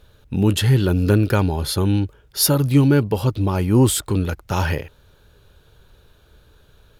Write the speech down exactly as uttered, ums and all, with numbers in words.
مجھے لندن کا موسم سردیوں میں بہت مایوس کن لگتا ہے۔